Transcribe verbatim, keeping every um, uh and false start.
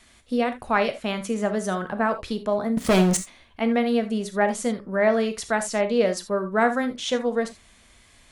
He had quiet fancies of his own about people and things, and many of these reticent, rarely expressed ideas were reverent, chivalrous